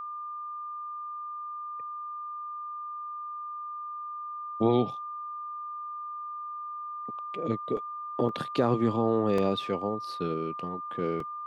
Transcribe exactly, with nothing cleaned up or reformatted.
Pour euh, que- entre carburant et assurance, euh, donc euh,